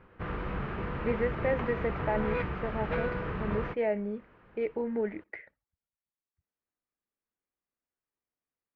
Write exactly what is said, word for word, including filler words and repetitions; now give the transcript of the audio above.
Les espèces de cette famille se rencontrent en Océanie et aux Moluques.